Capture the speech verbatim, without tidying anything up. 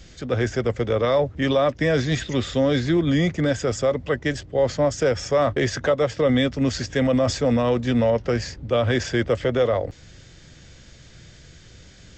da Receita Federal, e lá tem as instruções e o link necessário para que eles possam acessar esse cadastramento no Sistema Nacional de Notas da Receita Federal.